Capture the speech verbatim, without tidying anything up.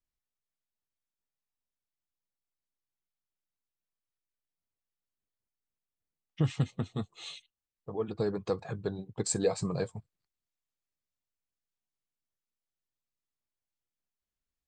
طب قول لي، طيب انت بتحب البيكسل اللي احسن من الايفون؟